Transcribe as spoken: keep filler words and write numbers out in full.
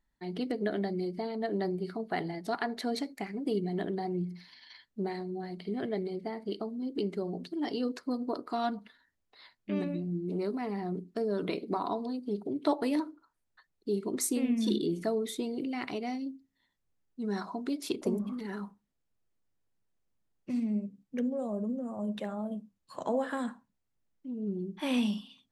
Ngoài cái việc nợ nần này ra, nợ nần thì không phải là do ăn chơi chắc cáng gì mà nợ nần, mà ngoài cái nợ nần này ra thì ông ấy bình thường cũng rất là yêu thương vợ con. Ừ. Mình nếu mà bây giờ để bỏ ông ấy thì cũng tội á, thì cũng Ừ. xin chị dâu suy nghĩ lại đấy, nhưng mà không biết chị Ừ. tính thế nào. Ừ. Đúng rồi, đúng rồi, trời ơi, khổ quá ha. Ừ. Hey.